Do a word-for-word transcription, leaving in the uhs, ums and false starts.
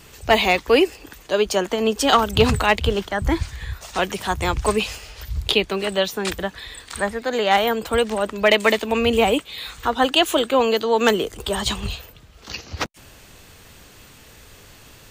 पर है कोई। तो अभी चलते हैं नीचे और गेहूँ काट के लेके आते हैं और दिखाते हैं आपको भी खेतों के दर्शन की तरह। वैसे तो ले आए हम थोड़े बहुत, बड़े बड़े तो मम्मी ले आई, अब हल्के फुल्के होंगे तो वो मैं ले के आ जाऊँगी।